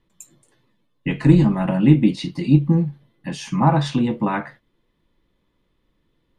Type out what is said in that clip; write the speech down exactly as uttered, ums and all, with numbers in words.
Hja krige mar in lytbytsje te iten, in smoarch slieplak.